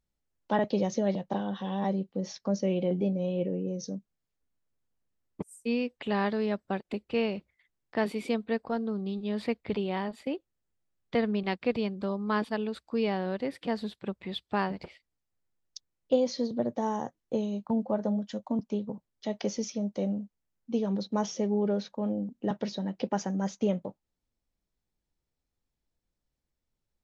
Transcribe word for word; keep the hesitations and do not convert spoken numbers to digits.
para que ella se vaya a trabajar y pues conseguir el dinero y eso. Sí, claro, y aparte que casi siempre cuando un niño se cría así, termina queriendo más a los cuidadores que a sus propios padres. Eso es verdad, eh, concuerdo mucho contigo, ya que se sienten, digamos, más seguros con la persona que pasan más tiempo.